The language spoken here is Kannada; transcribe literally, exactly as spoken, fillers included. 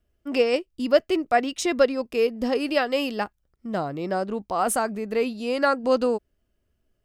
ನಂಗೆ ಇವತ್ತಿನ್ ಪರೀಕ್ಷೆ ಬರ್ಯೋಕೆ ಧೈರ್ಯನೇ ಇಲ್ಲ. ನಾನೇನಾದ್ರೂ ಪಾಸ್ ಆಗ್ದಿದ್ರೆ ಏನಾಗ್ಬೋದು?